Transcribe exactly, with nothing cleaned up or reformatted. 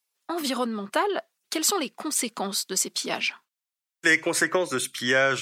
environnementale, quelles sont les conséquences de ces pillages ? Les conséquences de ce pillage